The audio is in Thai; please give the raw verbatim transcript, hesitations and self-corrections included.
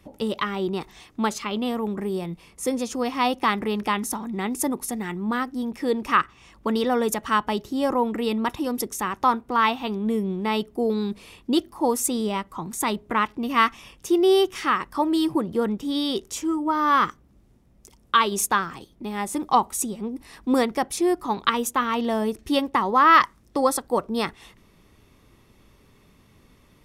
เอ ไอ เนี่ยมาใช้ในโรงเรียนซึ่งจะช่วยให้การเรียนการสอนนั้นสนุกสนานมากยิ่งขึ้นค่ะวันนี้เราเลยจะพาไปที่โรงเรียนมัธยมศึกษาตอนปลายแห่งหนึ่งในกรุงนิโคเซียของไซปรัสนะคะที่นี่ค่ะเขามีหุ่นยนต์ที่ชื่อว่าไอน์สไตน์นะคะซึ่งออกเสียงเหมือนกับชื่อของไอน์สไตน์เลยเพียงแต่ว่าตัวสะกดเนี่ย